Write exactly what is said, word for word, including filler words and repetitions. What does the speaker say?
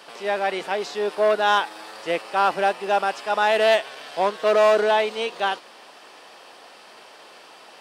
立ち上がり最終コーナー、チェッカーフラッグが待ち構える。コントロールラインにが